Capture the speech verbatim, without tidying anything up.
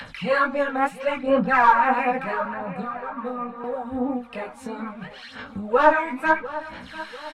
Can't feel my sleeping bag. I'm not gonna move. Got some words up.